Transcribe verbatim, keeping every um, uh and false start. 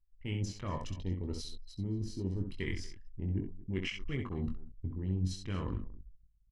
Haynes stopped to tinkle a smooth silver case in which twinkled the green stone.